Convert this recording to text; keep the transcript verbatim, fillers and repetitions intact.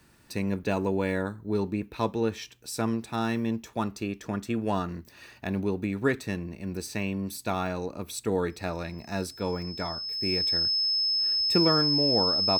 King of Delaware will be published sometime in twenty twenty-one and will be written in the same style of storytelling as Going Dark Theater. To learn more about